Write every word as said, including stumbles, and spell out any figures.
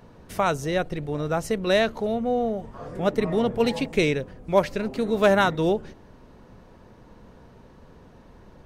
Fazer a tribuna da Assembleia como uma tribuna politiqueira, mostrando que o governador